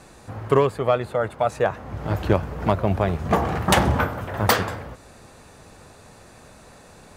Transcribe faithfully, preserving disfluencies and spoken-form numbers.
Trouxe o Vale Sorte passear. Aqui, ó, uma campainha. Aqui.